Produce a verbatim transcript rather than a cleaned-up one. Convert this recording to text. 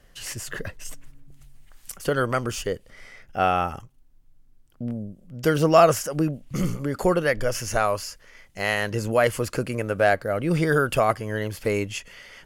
Jesus Christ. I'm starting to remember shit. Uh, there's a lot of stuff. We recorded at Gus's house, and his wife was cooking in the background. You hear her talking. Her name's Paige.